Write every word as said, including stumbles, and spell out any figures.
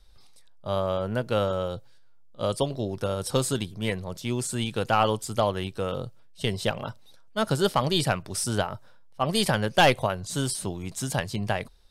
呃那个呃中古的车市里面哦，几乎是一个大家都知道的一个现象啦。那可是房地产不是啊，房地产的贷款是属于资产性贷款。